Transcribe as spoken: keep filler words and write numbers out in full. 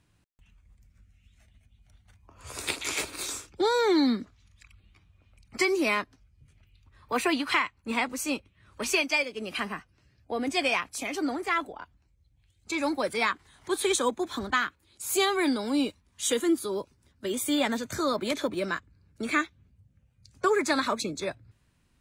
嗯，真甜。我说一块，你还不信？我现摘的给你看看。我们这个呀，全是农家果，这种果子呀，不催熟不膨大，鲜味浓郁，水分足，维 C 呀那是特别特别满。你看，都是这样的好品质。